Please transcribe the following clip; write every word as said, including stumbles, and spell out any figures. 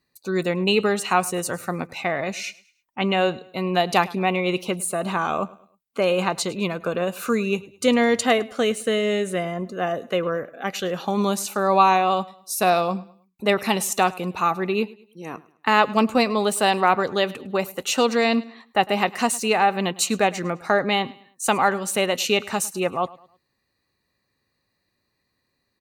through their neighbors' houses or from a parish. I know in the documentary, the kids said how they had to, you know, go to free dinner type places and that they were actually homeless for a while. So they were kind of stuck in poverty. Yeah. At one point, Melissa and Robert lived with the children that they had custody of in a two-bedroom apartment. Some articles say that she had custody of all